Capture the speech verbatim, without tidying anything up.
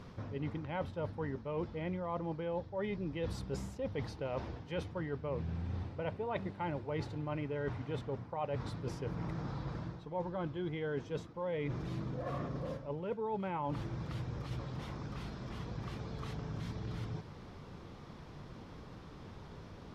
and you can have stuff for your boat and your automobile, or you can get specific stuff just for your boat. But I feel like you're kind of wasting money there if you just go product specific. So what we're going to do here is just spray a liberal amount